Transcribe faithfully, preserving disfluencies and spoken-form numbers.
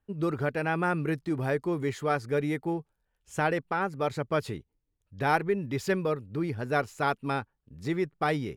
दुर्घटनामा मृत्यु भएको विश्वास गरिएको साढे पाँच वर्षपछि डार्विन डिसेम्बर दुई हजार सातमा जीवित पाइए।